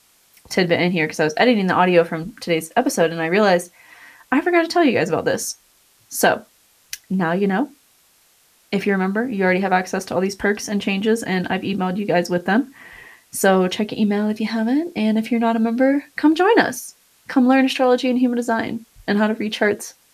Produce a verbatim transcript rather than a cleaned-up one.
tidbit in here because I was editing the audio from today's episode and I realized I forgot to tell you guys about this. So now you know. If you remember, you already have access to all these perks and changes, and I've emailed you guys with them. So check your email if you haven't, and if you're not a member, come join us. Come learn astrology and human design and how to read charts